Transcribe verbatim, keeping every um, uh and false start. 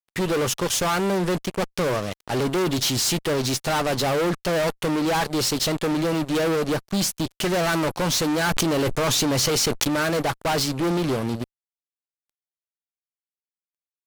più dello scorso anno in ventiquattro ore. Alle dodici il sito registrava già oltre otto miliardi e seicento milioni di euro di acquisti che verranno consegnati nelle prossime sei settimane da quasi due milioni di